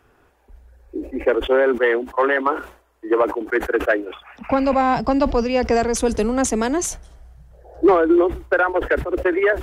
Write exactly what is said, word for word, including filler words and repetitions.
y si se resuelve un problema, ya va a cumplir tres años. ¿Cuándo va, cuándo podría quedar resuelto? ¿En unas semanas? No, no esperamos catorce días